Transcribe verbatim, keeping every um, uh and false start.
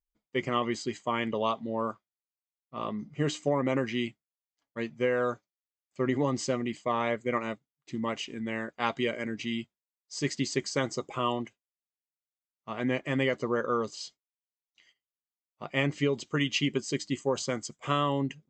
they can obviously find a lot more. Um, here's Forum Energy right there, thirty-one seventy-five. They don't have too much in there. Appia Energy, sixty-six cents a pound. Uh, and, they, and they got the rare earths. Uh, Anfield's pretty cheap at sixty-four cents a pound.